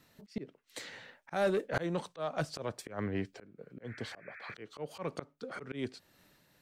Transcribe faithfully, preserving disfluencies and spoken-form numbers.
كثير. هذه هي نقطة أثرت في عملية الانتخابات حقيقة، وخرقت حرية